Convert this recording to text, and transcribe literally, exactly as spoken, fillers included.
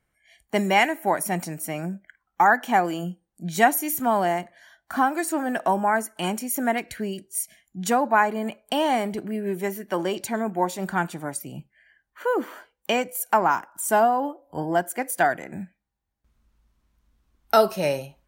The Manafort sentencing, R. Kelly, Jussie Smollett, Congresswoman Omar's anti-Semitic tweets, Joe Biden, and we revisit the late-term abortion controversy. Whew, it's a lot. So let's get started. Okay,